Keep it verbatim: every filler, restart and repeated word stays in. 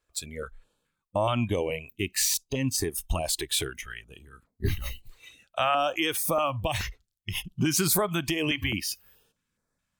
in your ongoing extensive plastic surgery that you're you're doing. Uh, if uh, by, this is from the Daily Beast.